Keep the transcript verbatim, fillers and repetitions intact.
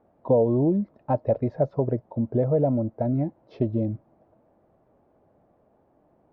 Goa'uld aterriza sobre el complejo de la montaña Cheyenne.